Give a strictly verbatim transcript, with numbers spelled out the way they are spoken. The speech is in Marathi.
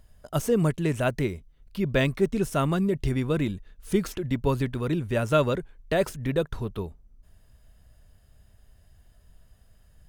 असे म्हटले जाते की बँकेतील सामान्य ठेवीवरील फिक्स्ड डिपॉझिटवरील व्याजावर टॅक्स डिडक्ट होतो.